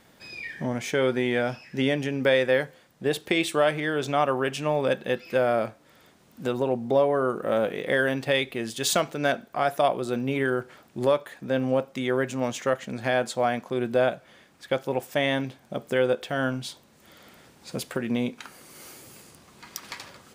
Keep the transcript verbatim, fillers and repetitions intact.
I want to show the uh, the engine bay there. This piece right here is not original. That it uh, the little blower uh, air intake is just something that I thought was a neater look than what the original instructions had, so I included that. It's got the little fan up there that turns, so that's pretty neat.